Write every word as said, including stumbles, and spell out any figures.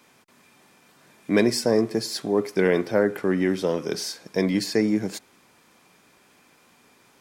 Many scientists work their entire careers on this, and you say you have